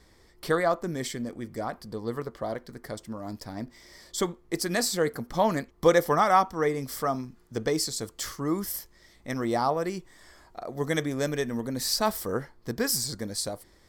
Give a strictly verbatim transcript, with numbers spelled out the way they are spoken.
carry out the mission that we've got to deliver the product to the customer on time. So it's a necessary component, but if we're not operating from the basis of truth and reality, uh, we're going to be limited and we're going to suffer. The business is going to suffer.